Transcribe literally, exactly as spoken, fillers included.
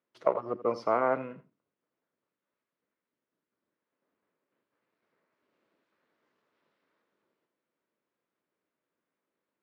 Estavas a pensar.